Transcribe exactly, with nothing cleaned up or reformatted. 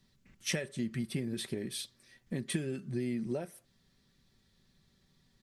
ChatGPT in this case. And to the left